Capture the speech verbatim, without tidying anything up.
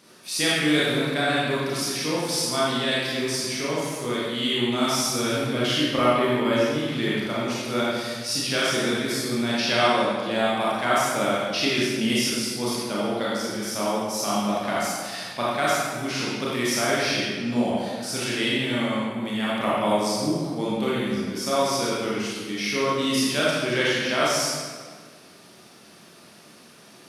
Всем привет, вы на канале Доктор Сычев, с вами я, Кирилл Сычев, и у нас небольшие проблемы возникли, потому что сейчас я записываю начало для подкаста через месяц после того, как записал сам подкаст. Подкаст вышел потрясающий, но, к сожалению, у меня пропал звук, он то ли не записался, то ли что-то еще, и сейчас, в ближайший час,